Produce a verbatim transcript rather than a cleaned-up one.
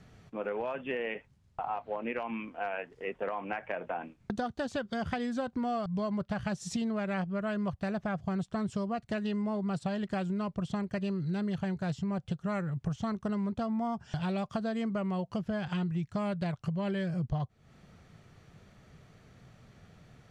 رواج افغانی را احترام نکردن. دکتر خلیلزاد، ما با متخصصین و رهبران مختلف افغانستان صحبت کردیم. ما مسائلی که از اونا پرسان کردیم نمیخوایم که از شما تکرار پرسان کنم، منتها ما علاقه داریم به موقف امریکا در قبال پاک